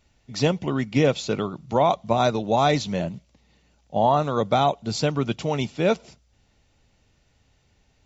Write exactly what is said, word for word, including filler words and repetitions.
exemplary gifts that are brought by the wise men on or about December the twenty-fifth,